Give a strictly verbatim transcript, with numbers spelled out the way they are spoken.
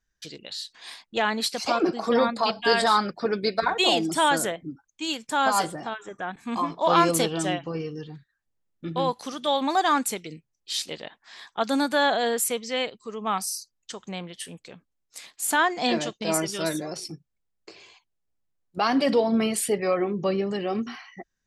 pişirilir. Yani işte Şey mi? Kuru patlıcan, biber patlıcan, kuru biber değil dolması taze. mı? Değil taze Taze. tazeden. Hı hı. Ah O bayılırım, Antep'te. bayılırım. Hı hı. O kuru dolmalar Antep'in işleri. Adana'da e, sebze kurumaz. Çok nemli çünkü. Sen en çok Evet, neyi doğru seviyorsun? söylüyorsun. Ben de dolmayı seviyorum, bayılırım.